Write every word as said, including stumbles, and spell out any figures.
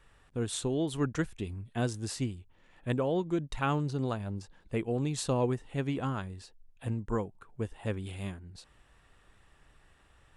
Their souls were drifting as the sea, and all good towns and lands they only saw with heavy eyes and broke with heavy hands.